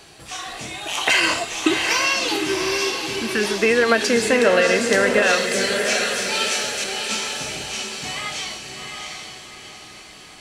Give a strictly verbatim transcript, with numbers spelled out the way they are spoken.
Since these are my two single ladies, here we go.